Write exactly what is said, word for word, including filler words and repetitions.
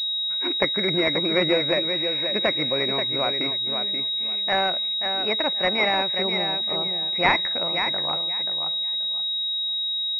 Tak kľudne, ako on vedel, že, že takí boli, no, zlatí. Uh, je teraz premiéra filmu Ciak,